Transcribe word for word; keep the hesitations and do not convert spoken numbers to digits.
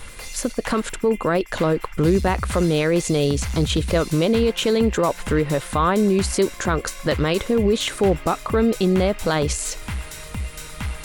of the comfortable greatcoat blew back from Mary's knees, and she felt many a chilling drop through her fine new silk trunks that made her wish for buckram in their place.